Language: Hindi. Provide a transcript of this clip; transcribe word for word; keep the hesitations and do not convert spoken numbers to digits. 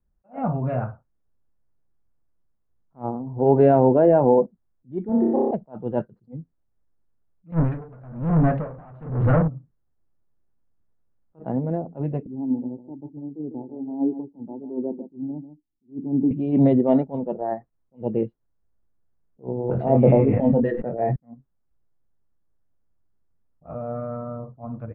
या हो गया? हाँ, हो गया होगा या हो। जी ट्वेंटी हो सकता दो हजार पच्चीस में। नहीं, मुझे पता नहीं है, मैं तो आपसे पूछ रहा हूँ। पता नहीं, मैंने अभी तक ध्यान नहीं रखा, बस मैंने तो बता रहा हाँ, ये क्वेश्चन था कि दो हजार पच्चीस में जी ट्वेंटी की मेजबानी कौन कर रहा है, कौन सा देश। तो अच्छा आप बताओ कि ये कौन सा देश कर रहा है। हाँ। अ, कौन करे?